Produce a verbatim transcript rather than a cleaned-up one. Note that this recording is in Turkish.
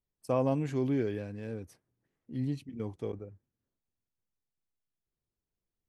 Sağlanmış oluyor yani, evet. İlginç bir nokta o da.